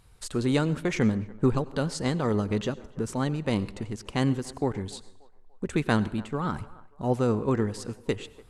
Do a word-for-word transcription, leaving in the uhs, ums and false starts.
'Twas a young fisherman who helped us and our luggage up the slimy bank to his canvas quarters, which we found to be dry, although odorous of fish